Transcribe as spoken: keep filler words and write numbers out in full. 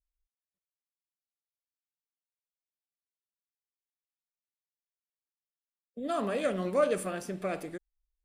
No, ma io non voglio fare simpatico.